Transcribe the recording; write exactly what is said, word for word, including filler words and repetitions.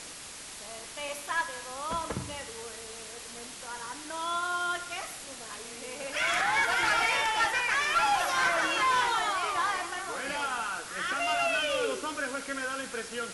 certeza de dónde duermen todas las noches su baile. Buenas, ¿están mal hablando de los hombres o es que me da la impresión?